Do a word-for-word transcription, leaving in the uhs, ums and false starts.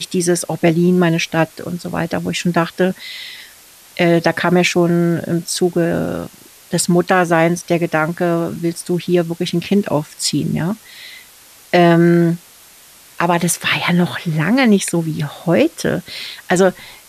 dieses, auch Berlin, meine Stadt und so weiter, wo ich schon dachte, äh, da kam ja schon im Zuge des Mutterseins der Gedanke, willst du hier wirklich ein Kind aufziehen, ja? Ähm, aber das war ja noch lange nicht so wie heute. Also